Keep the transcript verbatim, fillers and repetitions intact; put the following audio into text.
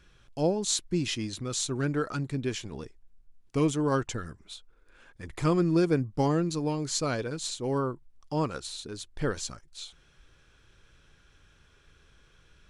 All species must surrender unconditionally. Those are our terms, and come and live in barns alongside us or on us as parasites.